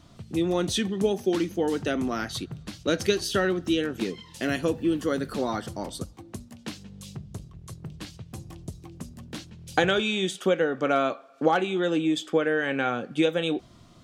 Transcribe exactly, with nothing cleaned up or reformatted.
He won Super Bowl forty-four with them last year. Let's get started with the interview, and I hope you enjoy the collage also. I know you use Twitter, but uh, why do you really use Twitter, and uh, do you have any